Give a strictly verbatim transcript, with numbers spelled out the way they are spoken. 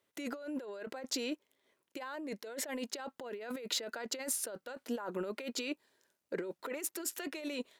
तिगोवन दवरपाची त्या नितळसाणीच्या पर्यवेक्षकाचे सतत लागणुकेची रोखडीच तुस्त केली